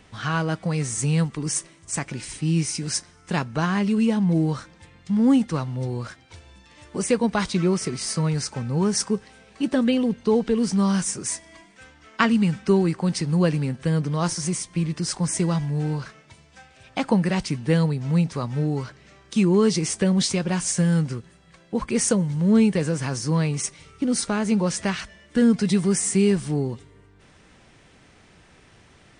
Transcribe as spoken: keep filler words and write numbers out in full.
Honrá-la com exemplos, sacrifícios, trabalho e amor, muito amor. Você compartilhou seus sonhos conosco e também lutou pelos nossos. Alimentou e continua alimentando nossos espíritos com seu amor. É com gratidão e muito amor que hoje estamos te abraçando, porque são muitas as razões que nos fazem gostar tanto de você, vô.